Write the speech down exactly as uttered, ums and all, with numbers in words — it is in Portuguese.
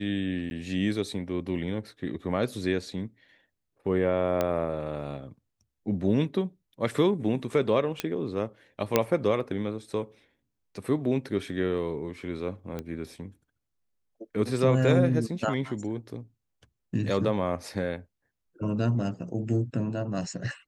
de, de I S O, assim, do, do Linux, que, o que eu mais usei, assim, foi a Ubuntu. Acho que foi o Ubuntu. O Fedora eu não cheguei a usar. Ela falou a Fedora também, mas eu só, só foi o Ubuntu que eu cheguei a, a utilizar na vida, assim. Eu Ubuntu utilizava é até o da recentemente o massa. Ubuntu. É o da Isso, massa, é. é o da massa. Ubuntu é o da massa.